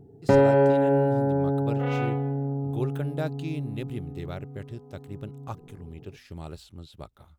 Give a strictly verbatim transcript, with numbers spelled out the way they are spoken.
سلاطینن ہٕنٛدِ مقبرٕ چھِ گولکنڈہ کہِ نیٔبرِمہِ دیوارٕ پٮ۪ٹھٕ تقریباً اکھ کلومیٹر شمالس منٛز واقع۔